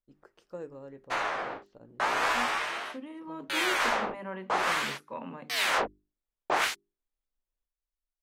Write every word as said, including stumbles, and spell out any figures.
行く機会があればって言ってたんです。それはどうやって決められてたんですか？まあ